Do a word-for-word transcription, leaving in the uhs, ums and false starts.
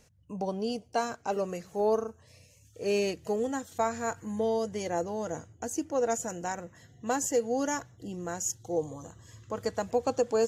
bonita, a lo mejor eh, con una faja moderadora. Así podrás andar más segura y más cómoda, porque tampoco te puedes